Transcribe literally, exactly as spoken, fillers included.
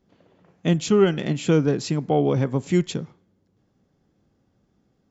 and children ensure that Singapore will have a future